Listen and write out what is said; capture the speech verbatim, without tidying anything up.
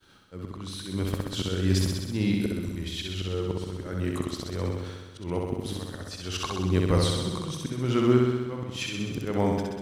Wykorzystujemy fakt, że jest mniej w mieście, że nie korzystają z urlopów, z wakacji, że szkoły nie pracują. Wykorzystujemy, żeby robić remonty.